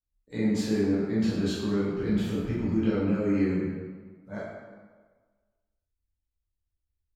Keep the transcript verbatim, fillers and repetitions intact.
into into this group, into for the people who don't know you. Uh,